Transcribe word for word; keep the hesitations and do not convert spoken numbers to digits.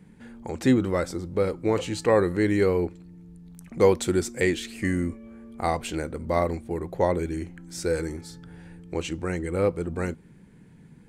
on T V devices. But once you start a video, go to this H Q option at the bottom for the quality settings. Once you bring it up, it'll bring